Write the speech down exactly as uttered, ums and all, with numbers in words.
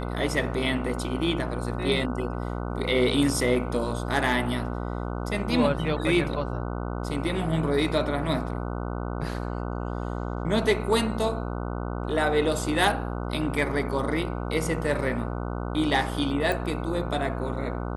hay serpientes chiquititas, pero serpientes, sí. eh, insectos, arañas. Sentimos un ruidito. Sentimos un ruidito atrás nuestro. No te cuento la velocidad en que recorrí ese terreno y la agilidad que tuve para correr.